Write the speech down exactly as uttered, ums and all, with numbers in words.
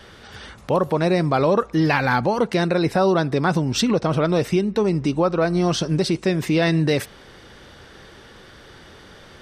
por poner en valor la labor que han realizado durante más de un siglo. Estamos hablando de ciento veinticuatro años de existencia en defensa